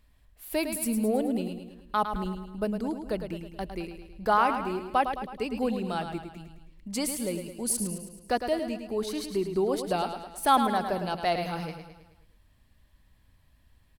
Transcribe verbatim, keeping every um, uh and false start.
Fitzsimon ਨੇ ਆਪਣੀ ਬੰਦੂਕ ਕੱਢੀ ਅਤੇ ਗਾਰਡ ਦੇ ਪੱਟ ਉੱਤੇ ਗੋਲੀ ਮਾਰ ਦਿੱਤੀ, ਜਿਸ ਲਈ ਉਸ ਨੂੰ ਕਤਲ ਦੀ ਕੋਸ਼ਿਸ਼ ਦੇ ਦੋਸ਼ ਦਾ ਸਾਹਮਣਾ ਕਰਨਾ ਪੈ ਰਿਹਾ ਹੈ।